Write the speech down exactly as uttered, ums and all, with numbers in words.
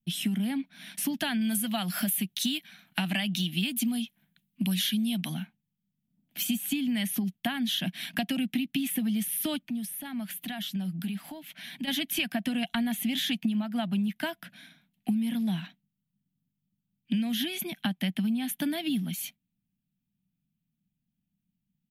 Хюррем, султан называл Хасыки, а враги ведьмой, больше не было. Всесильная султанша, которой приписывали сотню самых страшных грехов, даже те, которые она совершить не могла бы никак, умерла. Но жизнь от этого не остановилась.